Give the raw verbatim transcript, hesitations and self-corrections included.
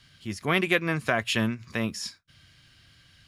He's going to get an infection. Thanks.